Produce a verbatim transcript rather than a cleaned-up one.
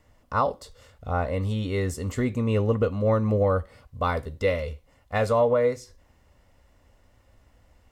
out, uh, and he is intriguing me a little bit more and more by the day. As always,